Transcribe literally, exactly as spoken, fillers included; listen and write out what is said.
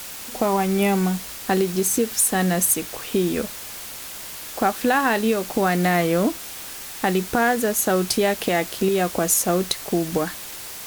kwa wanyama, alijisifu sana siku hiyo. Kwa furaha aliyokuwa nayo, alipaza sauti yake akilia kwa sauti kubwa.